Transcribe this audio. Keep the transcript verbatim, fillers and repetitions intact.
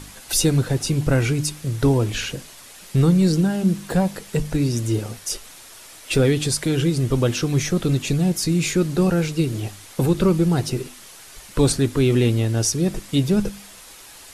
Все мы хотим прожить дольше, но не знаем, как это сделать. Человеческая жизнь, по большому счету, начинается еще до рождения, в утробе матери. После появления на свет идет